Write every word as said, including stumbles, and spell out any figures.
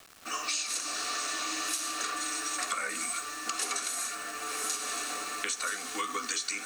Prime. Está en juego el destino.